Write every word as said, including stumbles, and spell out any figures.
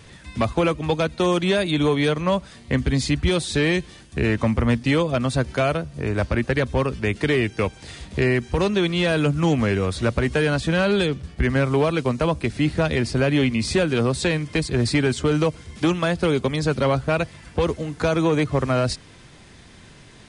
bajó la convocatoria y el gobierno en principio se eh, comprometió a no sacar eh, la paritaria por decreto. Eh, ¿Por dónde venían los números? La paritaria nacional, en primer lugar, le contamos que fija el salario inicial de los docentes, es decir, el sueldo de un maestro que comienza a trabajar por un cargo de jornadas